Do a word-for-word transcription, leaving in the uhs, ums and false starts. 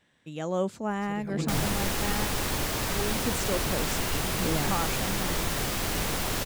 a yellow flag or something like that, we could still post yeah. caution.